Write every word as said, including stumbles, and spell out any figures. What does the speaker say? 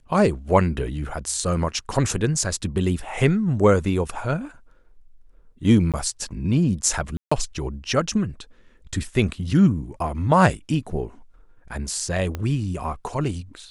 I wonder you had so much confidence as to believe him worthy of her. You must needs have lost your judgment to think you are my equal, and say we are colleagues.